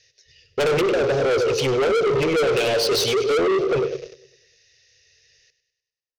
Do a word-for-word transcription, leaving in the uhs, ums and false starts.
What I mean by that is, if you wanted to do your analysis, you only